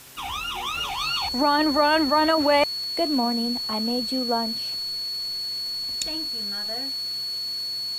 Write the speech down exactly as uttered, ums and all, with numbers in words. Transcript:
Run, run, run away. Good morning. I made you lunch. Thank you, Mother.